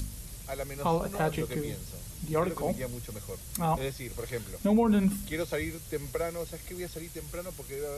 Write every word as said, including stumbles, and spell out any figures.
a la menos uno lo que pienso. The article. Creo que me queda mucho mejor. Oh. Es decir, por ejemplo, no more than... quiero salir temprano, ¿sabes qué? Voy a salir temprano porque debe haber